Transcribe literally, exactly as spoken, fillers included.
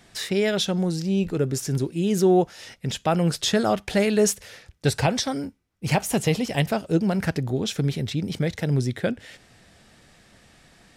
sphärischer Musik oder bisschen so E S O, Entspannungs-Chill-Out-Playlist. Das kann schon, ich habe es tatsächlich einfach irgendwann kategorisch für mich entschieden, ich möchte keine Musik hören.